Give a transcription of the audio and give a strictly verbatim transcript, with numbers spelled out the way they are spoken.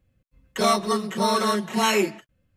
Goblin quote unquote.